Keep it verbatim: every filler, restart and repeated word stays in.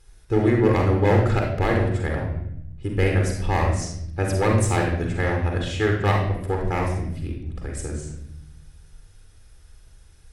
Though we were on a well-cut bridle trail, he bade us pause, as one side of the trail had a sheer drop of four thousand feet in places.